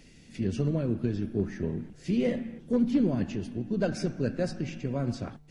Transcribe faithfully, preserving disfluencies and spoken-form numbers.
Fie să nu mai lucreze cu offshore-ul, fie continuă acest lucru, dar să plătească și ceva în țară.